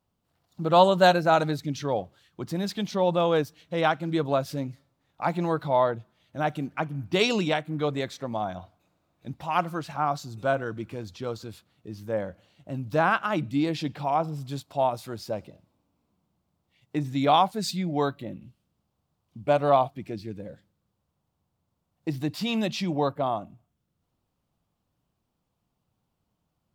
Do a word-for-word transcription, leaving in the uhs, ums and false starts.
But all of that is out of his control. What's in his control, though, is, hey, I can be a blessing. I can work hard. And I can, I can daily, I can go the extra mile. And Potiphar's house is better because Joseph is there. And that idea should cause us to just pause for a second. Is the office you work in better off because you're there? Is the team that you work on